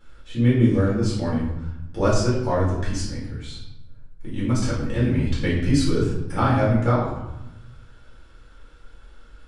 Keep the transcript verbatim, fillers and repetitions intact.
She made me learn this morning, blessed are the peacemakers. That you must have an enemy to make peace with, and I haven't got one.